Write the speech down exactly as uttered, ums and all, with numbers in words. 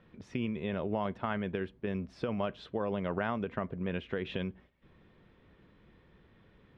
seen in a long time, and there's been so much swirling around the Trump administration.